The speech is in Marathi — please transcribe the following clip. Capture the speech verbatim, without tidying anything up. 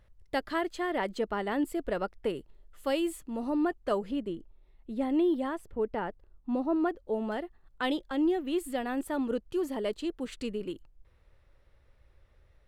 तखारच्या राज्यपालांचे प्रवक्ते फैज मोहम्मद तौहिदी ह्यांनी ह्या स्फोटात मोहम्मद ओमर आणि अन्य वीस जणांचा मृत्यू झाल्याची पुष्टी दिली.